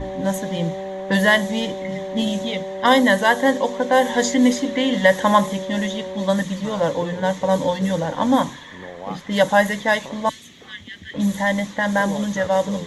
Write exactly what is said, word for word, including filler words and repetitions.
nasıl diyeyim, özel bir bilgi. Aynen, zaten o kadar haşır neşir değiller. Tamam, teknolojiyi kullanabiliyorlar, oyunlar falan oynuyorlar ama işte yapay zekayı kullan, internetten ben bunun cevabını